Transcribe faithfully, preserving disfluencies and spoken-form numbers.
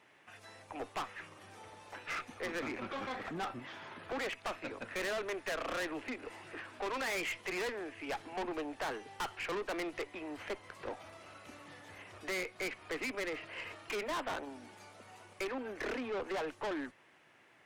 como paz. Es decir, no, un espacio generalmente reducido, con una estridencia monumental, absolutamente infecto, de especímenes que nadan en un río de alcohol